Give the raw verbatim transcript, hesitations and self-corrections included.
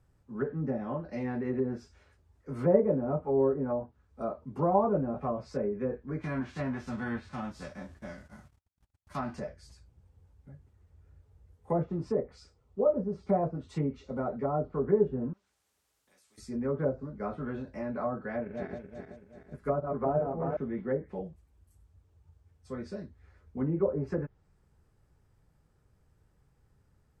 written down, and it is vague enough, or, you know, uh, broad enough, I'll say, that we can understand this in various concept, uh, context. Okay. Question six. What does this passage teach about God's provision, as we see in the Old Testament, God's provision, and our gratitude? If God provided for us, we'll be grateful. That's what he's saying. When you go, he said,